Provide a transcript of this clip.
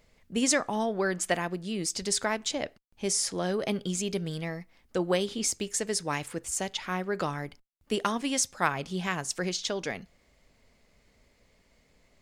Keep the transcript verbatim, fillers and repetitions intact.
These are all words that I would use to describe Chip. His slow and easy demeanor, the way he speaks of his wife with such high regard, the obvious pride he has for his children.